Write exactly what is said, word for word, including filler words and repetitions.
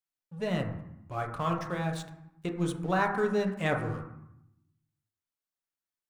Then, by contrast, it was blacker than ever.